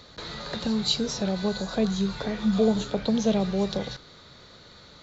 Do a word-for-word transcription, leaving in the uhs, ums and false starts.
когда учился работал ходил как бомж потом заработал